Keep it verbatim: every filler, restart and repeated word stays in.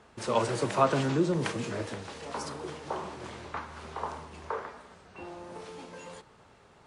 So aus, als ob Vater eine Lösung gefunden hätte.